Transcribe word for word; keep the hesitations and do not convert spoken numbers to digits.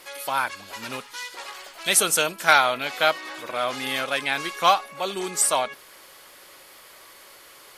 ฟาดเหมือนมนุษย์ในส่วนเสริมข่าวนะครับเรามีรายงานวิเคราะห์บอลลูนสอด